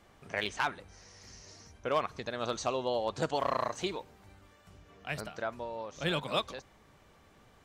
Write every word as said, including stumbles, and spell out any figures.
realizable. Pero bueno, aquí tenemos el saludo deportivo. Ahí está. Entre ambos. ¡Ay, loco, loco!